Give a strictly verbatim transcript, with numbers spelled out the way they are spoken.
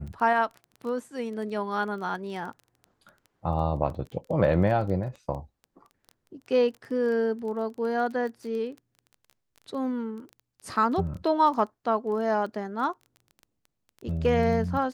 봐야 볼 수 있는 영화는 아니야. 아, 맞아. 조금 애매하긴 했어. 이게 그 뭐라고 해야 되지? 좀 응. 잔혹동화 같다고 해야 되나? 이게 음, 사